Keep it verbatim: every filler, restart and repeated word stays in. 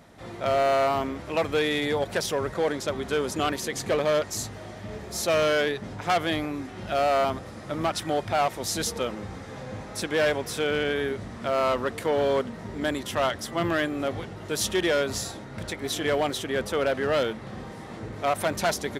Um, a lot of the orchestral recordings that we do is ninety-six kilohertz, so having um, a much more powerful system to be able to uh, record many tracks. When we're in the, the studios, particularly Studio One and Studio Two at Abbey Road, are fantastic